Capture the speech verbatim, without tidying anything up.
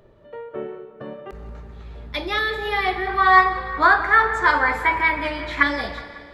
안녕하세요 everyone! Welcome to our secondary challenge.